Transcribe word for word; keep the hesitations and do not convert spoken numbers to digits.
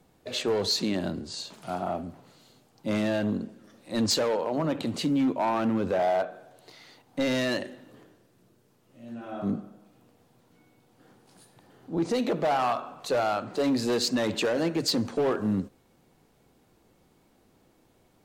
sexual sins. Um, and and so I want to continue on with that. And, and um, we think about uh, things of this nature. I think it's important